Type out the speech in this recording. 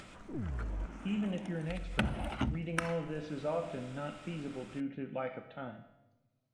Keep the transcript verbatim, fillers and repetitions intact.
Even if you're an expert, reading all of this is often not feasible due to lack of time.